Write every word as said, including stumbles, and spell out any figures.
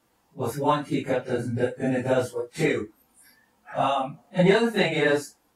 what one teacup does and it does with two. Um, and the other thing is,